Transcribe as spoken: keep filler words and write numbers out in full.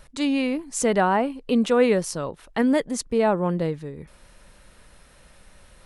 "Do you," said I, "enjoy yourself, and let this be our rendezvous."